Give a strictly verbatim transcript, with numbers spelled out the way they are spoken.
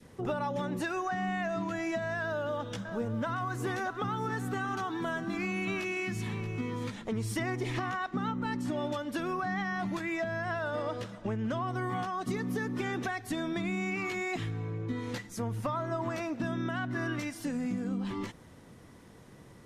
But I wonder where were you when I was at my worst, down on my knees, and you said you had my back. So I wonder where were you when all the roads you took came back to me. So I'm following the map that leads to you.